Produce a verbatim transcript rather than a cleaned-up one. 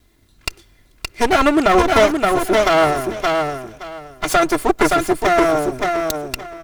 Hena no na wo na wo asante fo asante fo